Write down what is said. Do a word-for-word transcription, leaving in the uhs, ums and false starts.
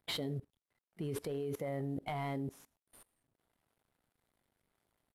these days, and and